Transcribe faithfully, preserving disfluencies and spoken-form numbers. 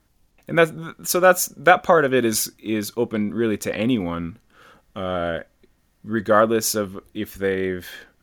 And that's so that's that part of it is is open really to anyone, uh, regardless of if they've